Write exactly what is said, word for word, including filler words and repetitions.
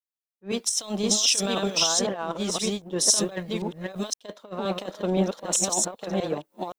huit cent dix chemin rural, dix-huit de Saint-Baldou, quatre-vingt-quatre mille trois cents Cavaillon.